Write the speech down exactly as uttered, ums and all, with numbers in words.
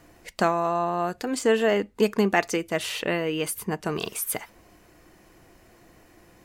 to, to myślę, że jak najbardziej też jest na to miejsce.